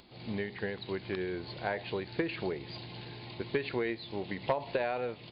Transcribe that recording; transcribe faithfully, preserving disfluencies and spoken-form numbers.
nutrients, which is actually fish waste. The fish waste will be pumped out of